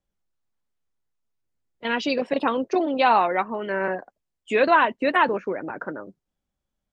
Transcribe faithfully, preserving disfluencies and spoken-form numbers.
原来是一个非常重要，然后呢，绝大绝大多数人吧，可能